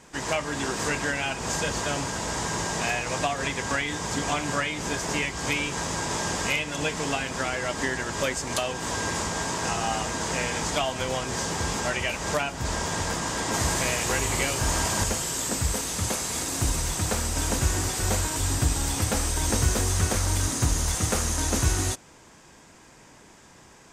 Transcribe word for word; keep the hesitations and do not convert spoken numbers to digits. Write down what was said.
Recovered the refrigerant out of the system, and I'm about ready to braise to unbraze this T X V and the liquid line dryer up here to replace them both um, and install new ones. Already got it prepped and ready to go.